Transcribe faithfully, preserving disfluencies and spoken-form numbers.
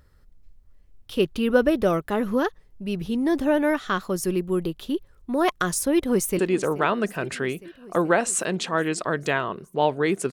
খেতিৰ বাবে দৰকাৰ হোৱা বিভিন্ন ধৰণৰ সা সঁজুলিবোৰ দেখি মই আচৰিত হৈছিলোঁ। Cities around the country, arrests and charges are down, while rates of